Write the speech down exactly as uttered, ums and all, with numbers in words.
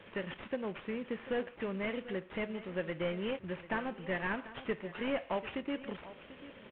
се разчита на общините са акционери в лечебното заведение да станат гарант, ще покрие общите и